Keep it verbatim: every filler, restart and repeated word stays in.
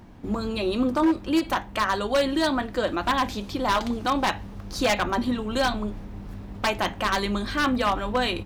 มึงอย่างนี้มึงต้องรีบจัดการแล้วเว้ยเรื่องมันเกิดมาตั้งอาทิตย์ที่แล้วมึงต้องแบบเคลียร์กับมันให้รู้เรื่องมึงไปจัดการเลยมึงห้ามยอมนะเว้ย